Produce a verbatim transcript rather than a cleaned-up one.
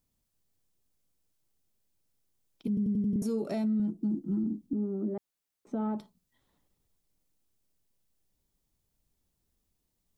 So, ähm, m- m- m- Saat.